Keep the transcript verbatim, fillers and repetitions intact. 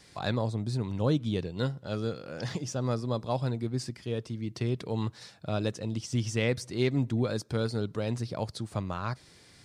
vor allem auch so ein bisschen um Neugierde, ne? Also ich sag mal so, man braucht eine gewisse Kreativität, um äh, letztendlich sich selbst eben, du als Personal Brand, sich auch zu vermarkten.